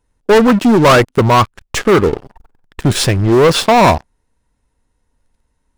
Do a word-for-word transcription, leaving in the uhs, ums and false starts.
Or would you like the Mock Turtle to sing you a song?